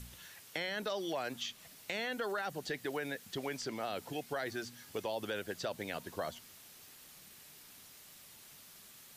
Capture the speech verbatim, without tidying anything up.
and a lunch and a raffle ticket to win to win some uh, cool prizes with all the benefits helping out the cross